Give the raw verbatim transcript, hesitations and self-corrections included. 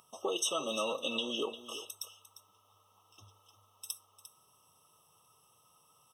Parkway Terminal in New York.